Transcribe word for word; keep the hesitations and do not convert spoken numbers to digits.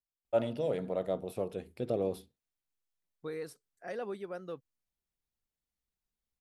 Dani, todo bien por acá, por suerte. ¿Qué tal vos? Pues ahí la voy llevando.